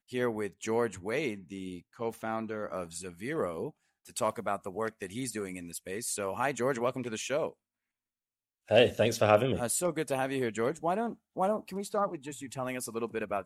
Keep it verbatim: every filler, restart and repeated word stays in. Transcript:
here with George Wade, the co-founder of Zaviro, to talk about the work that he's doing in the space. So hi, George. Welcome to the show. Hey, thanks for having me. Uh, so good to have you here, George. Why don't, why don't, can we start with just you telling us a little bit about